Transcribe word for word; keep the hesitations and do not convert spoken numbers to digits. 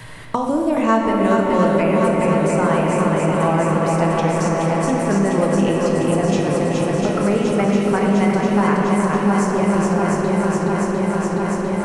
Although there have been notable advances in science, art, and obstetrics since the middle of the eighteenth century, a great many fundamental facts have not yet been